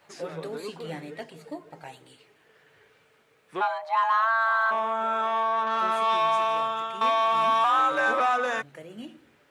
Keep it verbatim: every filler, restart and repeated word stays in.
और दो सीटी आने तक इसको पकाएंगे। दो सीटी करेंगे।